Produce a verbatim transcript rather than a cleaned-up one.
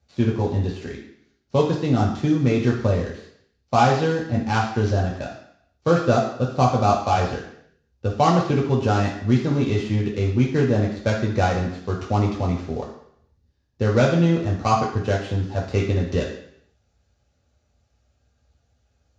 pharmaceutical industry, focusing on two major players, Pfizer and AstraZeneca. First up, let's talk about Pfizer. The pharmaceutical giant recently issued a weaker than expected guidance for twenty twenty-four. Their revenue and profit projections have taken a dip.